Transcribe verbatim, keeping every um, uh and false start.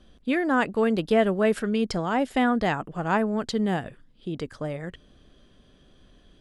"You're not going to get away from me till I found out what I want to know," he declared.